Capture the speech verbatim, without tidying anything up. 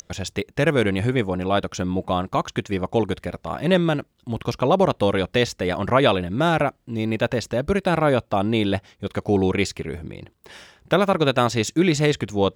Terveyden ja hyvinvoinnin laitoksen mukaan kaksikymmentä kolmekymmentä kertaa enemmän, mutta koska laboratoriotestejä on rajallinen määrä, niin niitä testejä pyritään rajoittamaan niille, jotka kuuluu riskiryhmiin. Tällä tarkoitetaan siis yli seitsemänkymmentävuotiaita